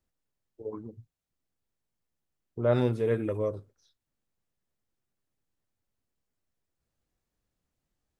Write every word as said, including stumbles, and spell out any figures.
لا موزاريلا برضه.